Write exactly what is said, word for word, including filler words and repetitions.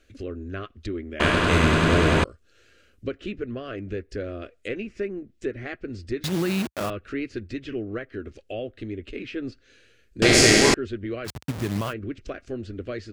People are not doing that anymore. But keep in mind that uh, anything that happens digitally uh, creates a digital record of all communications. They say workers would be wise to keep in mind which platforms and devices